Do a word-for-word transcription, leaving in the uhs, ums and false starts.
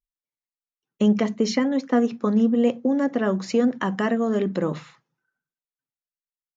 En castellano está disponible una traducción a cargo del Prof.